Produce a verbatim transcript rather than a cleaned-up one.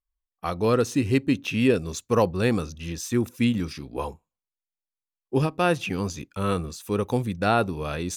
agora se repetia nos problemas de seu filho João. O rapaz de onze anos fora convidado a